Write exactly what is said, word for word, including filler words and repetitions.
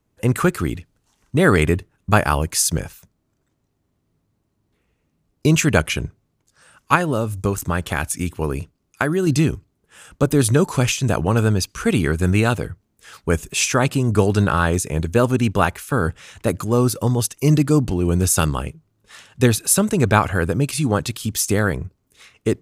and Quick Read, narrated by Alex Smith. Introduction. I love both my cats equally. I really do. But there's no question that one of them is prettier than the other, with striking golden eyes and velvety black fur that glows almost indigo blue in the sunlight. There's something about her that makes you want to keep staring. It